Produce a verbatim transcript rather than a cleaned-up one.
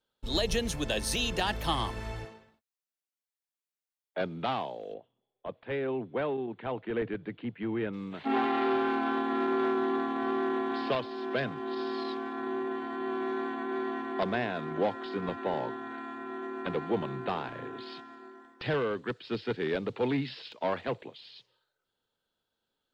Legends with a Z dot com. And now, a tale well calculated to keep you in suspense. A man walks in the fog, and a woman dies. Terror grips the city, and the police are helpless.